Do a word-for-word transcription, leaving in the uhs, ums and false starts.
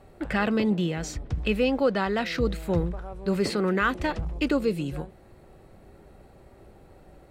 Carmen Diaz e vengo dalla Chaux-de-Fonds, dove sono nata e dove vivo.